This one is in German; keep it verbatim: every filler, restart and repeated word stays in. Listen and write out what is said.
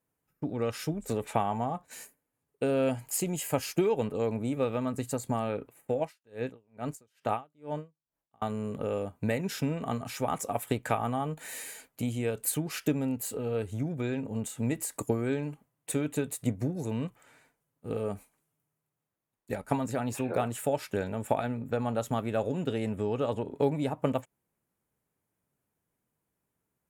oder Shoot the Farmer äh, ziemlich verstörend irgendwie, weil wenn man sich das mal vorstellt, ein ganzes Stadion an äh, Menschen, an Schwarzafrikanern, die hier zustimmend äh, jubeln und mitgrölen, tötet die Buren, äh, ja, kann man sich eigentlich so ja. gar nicht vorstellen. Ne? Vor allem, wenn man das mal wieder rumdrehen würde. Also irgendwie hat man da